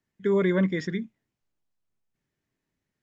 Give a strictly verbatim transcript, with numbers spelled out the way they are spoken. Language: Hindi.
टू और इवन केसरी।